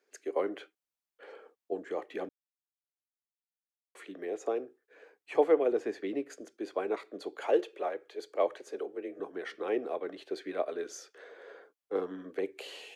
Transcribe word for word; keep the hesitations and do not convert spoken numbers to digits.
geräumt. Und ja, die haben viel mehr sein. Ich hoffe mal, dass es wenigstens bis Weihnachten so kalt bleibt. Es braucht jetzt nicht unbedingt noch mehr schneien, aber nicht, dass wieder alles ähm, weg